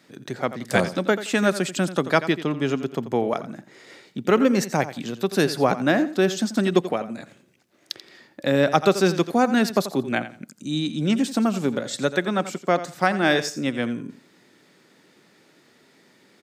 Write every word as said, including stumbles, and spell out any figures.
tych aplikacji. Tak. No bo jak się na coś często gapię, to lubię, żeby to było ładne. I problem jest taki, że to, co jest ładne, to jest często niedokładne. A to, co jest dokładne, jest paskudne. I, i nie wiesz, co masz wybrać. Dlatego na przykład fajna jest, nie wiem...